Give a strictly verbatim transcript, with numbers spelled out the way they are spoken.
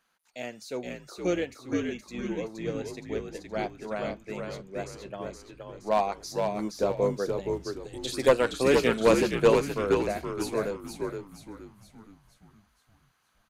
And so we and couldn't so really do a realistic whip that wrapped around things and rested on rocks and moved up over things. Just because our collision wasn't built for that sort of